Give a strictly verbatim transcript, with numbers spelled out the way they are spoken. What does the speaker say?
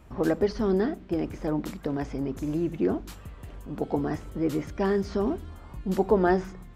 La persona tiene que estar un poquito más en equilibrio, un poco más de descanso, un poco más